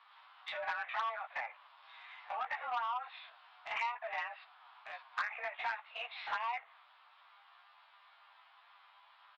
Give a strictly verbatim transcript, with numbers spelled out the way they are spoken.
to control things. And what this allows to happen is, is I can adjust each side